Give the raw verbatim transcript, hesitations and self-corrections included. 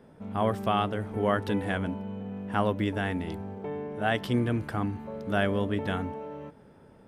Our Father, who art in heaven, hallowed be thy name. Thy kingdom come, thy will be done,